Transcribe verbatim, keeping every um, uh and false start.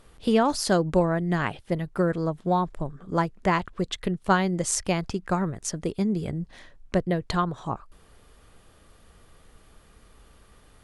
He also bore a knife in a girdle of wampum, like that which confined the scanty garments of the Indian, but no tomahawk.